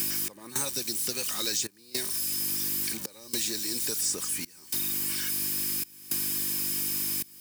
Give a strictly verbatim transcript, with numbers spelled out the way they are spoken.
طبعا هذا بينطبق على جميع البرامج اللي انت تثق فيها.